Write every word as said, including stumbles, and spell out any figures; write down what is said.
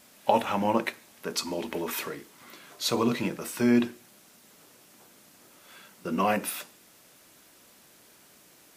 odd harmonic that's a multiple of three. So we're looking at the third, the ninth,